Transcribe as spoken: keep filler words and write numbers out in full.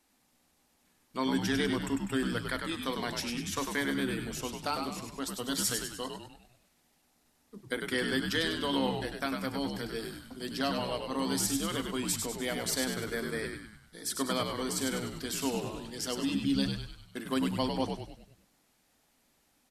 Non leggeremo tutto il capitolo, ma ci soffermeremo soltanto su questo versetto, perché leggendolo e tante volte leggiamo la parola del Signore e poi scopriamo sempre delle, siccome la parola del Signore è un tesoro inesauribile, per ogni qual volta